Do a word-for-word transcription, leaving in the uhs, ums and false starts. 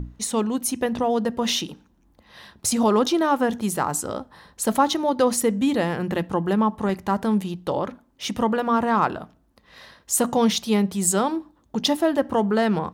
soluții pentru a o depăși. Psihologii ne avertizează să facem o deosebire între problema proiectată în viitor și problema reală. Să conștientizăm cu ce fel de problemă